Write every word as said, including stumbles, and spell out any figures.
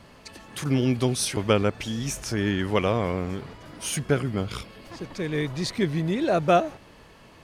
Tout le monde danse sur ben, la piste et voilà, euh, super humeur. C'était les disques vinyles là-bas.